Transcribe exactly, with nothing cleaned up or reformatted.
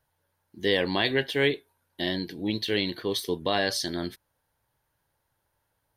They are migratory and winter in coastal bayous and unforest.